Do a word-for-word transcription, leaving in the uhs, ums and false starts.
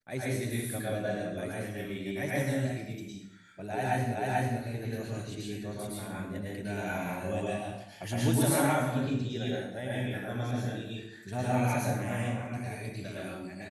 عايز تضيف كام بدل، ولا عايز تعمل ايه، عايز تعمل اكتيفيتي، ولا عايز عايز مكان كده تروح تشيل تقعد تسمع عندنا كده على الرواقه. عشان بص انا اعرف حاجات كتيره يعني، فاهم يعني. انا مثلا ايه في شهر العسل معايا عملت حاجات كتيره قوي يعني.